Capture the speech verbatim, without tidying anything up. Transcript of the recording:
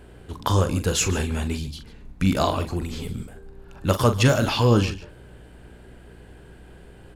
القائد سليماني بأعينهم. لقد جاء الحاج